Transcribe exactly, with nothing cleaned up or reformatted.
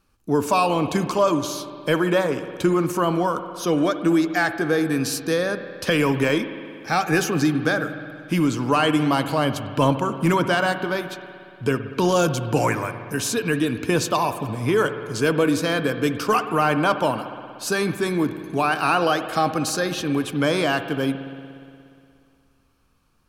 We're following too close every day to and from work. So what do we activate instead? Tailgate. How, this one's even better. He was riding my client's bumper. You know what that activates? Their blood's boiling. They're sitting there getting pissed off when they hear it because everybody's had that big truck riding up on them. Same thing with why I like compensation, which may activate